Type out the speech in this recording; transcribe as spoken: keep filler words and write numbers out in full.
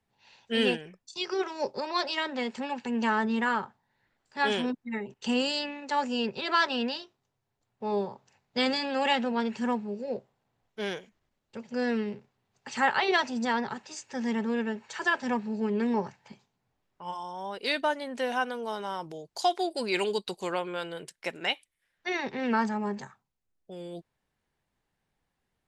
이게 음. 식으로 음원 이런 데 등록된 게 아니라 그냥 음. 정말 개인적인 일반인이 뭐 내는 노래도 많이 들어보고 음. 조금 잘 알려지지 않은 아티스트들의 노래를 찾아 들어보고 있는 것 같아. 아, 일반인들 하는 거나 뭐 커버곡 이런 것도 그러면은 듣겠네? 응, 응, 맞아, 맞아. 어,